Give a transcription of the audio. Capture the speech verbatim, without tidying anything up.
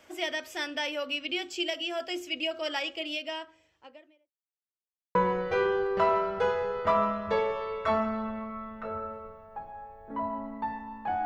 ज्यादा पसंद आई होगी। वीडियो अच्छी लगी हो तो इस वीडियो को लाइक करिएगा। अगर मेरे